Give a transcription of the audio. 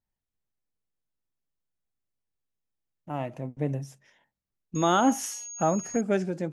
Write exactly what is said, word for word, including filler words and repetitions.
Ah, então beleza. Mas a única coisa que eu tenho